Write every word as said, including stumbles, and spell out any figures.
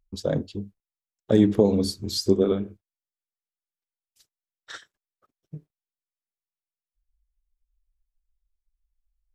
sanki. Ayıp olmasın ustalara.